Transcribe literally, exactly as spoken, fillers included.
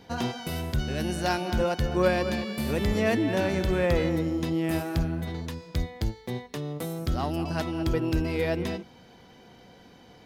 Tưởng rằng đợt quên luôn nhớ nơi quê nhà, lòng thân bình yên